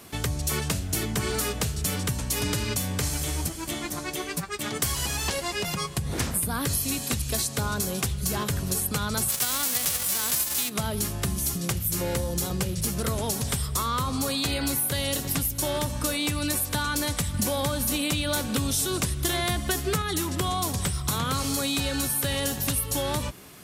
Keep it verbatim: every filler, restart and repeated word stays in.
Зацвітуть каштани, як весна настане, заспівають пісню дзвонами дібров, а моєму серцю спокою не стане, бо зігріла душу трепетна любов, а моєму серцю спокою